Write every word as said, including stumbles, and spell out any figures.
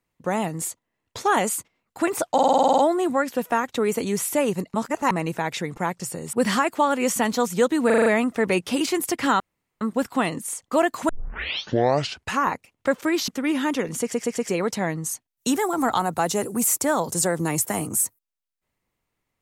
brands. Plus, Quince only works with factories that use safe and ethical manufacturing practices. With high-quality essentials you'll be wearing for vacations to come with Quince. Go to Quince Pack for free three hundred sixty-six day returns. Even when we're on a budget, we still deserve nice things.